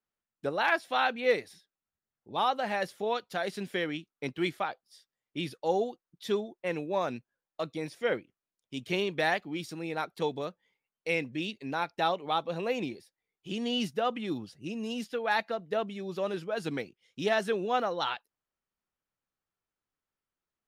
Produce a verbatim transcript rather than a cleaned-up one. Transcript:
The last five years, Wilder has fought Tyson Fury in three fights. He's oh two and one against Fury. He came back recently in October and beat and knocked out Robert Helenius. He needs W's. He needs to rack up W's on his resume. He hasn't won a lot.